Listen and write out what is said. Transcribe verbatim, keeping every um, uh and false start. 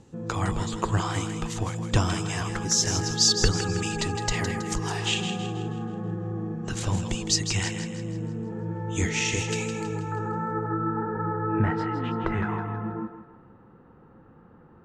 Garbled crying before dying out with sounds of spilling meat and tearing flesh. The phone beeps again. You're shaking. Message two.